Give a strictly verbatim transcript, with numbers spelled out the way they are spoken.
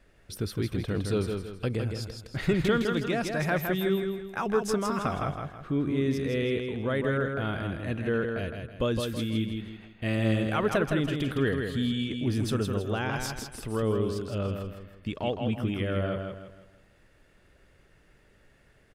this week in terms of a guest. In terms of a guest, I have for you Albert Samaha, who is a writer uh, and editor at BuzzFeed. And Albert's had a pretty interesting career. He was in sort of the last throes of the alt-weekly era.